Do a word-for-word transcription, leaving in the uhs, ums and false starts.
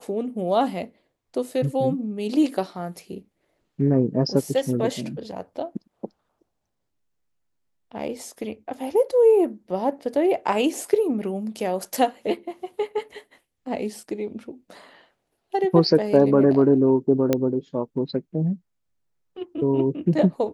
खून हुआ है तो फिर वो हम्म, मिली कहाँ थी? नहीं ऐसा उससे कुछ नहीं स्पष्ट बताया। हो जाता। आइसक्रीम, पहले तो ये बात बताओ, ये आइसक्रीम रूम क्या होता है? Ice cream room. अरे हो फिर सकता है, पहले में बड़े बड़े डाल। लोगों के बड़े बड़े शौक हो सकते हैं तो। हो